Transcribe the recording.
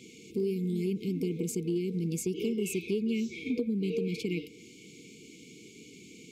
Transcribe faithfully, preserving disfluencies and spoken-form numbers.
yang lain agar bersedia menyisihkan rezekinya untuk membantu masyarakat.